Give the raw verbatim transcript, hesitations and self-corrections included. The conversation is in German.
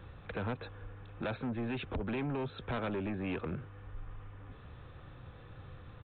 hat, lassen sie sich problemlos parallelisieren.